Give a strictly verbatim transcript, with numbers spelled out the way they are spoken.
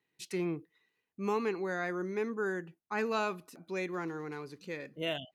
interesting moment where I remembered I loved Blade Runner when I was a kid. Yeah.